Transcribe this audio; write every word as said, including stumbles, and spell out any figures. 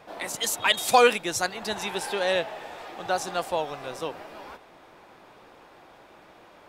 Es ist ein feuriges, ein intensives Duell. Und das in der Vorrunde. So.